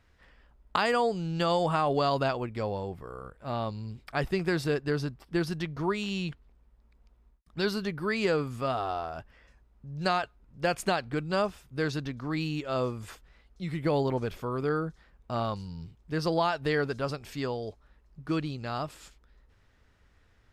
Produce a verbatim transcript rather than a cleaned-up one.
I don't know how well that would go over. Um, I think there's a there's a there's a degree there's a degree of uh, not that's not good enough. There's a degree of you could go a little bit further. Um, there's a lot there that doesn't feel good enough.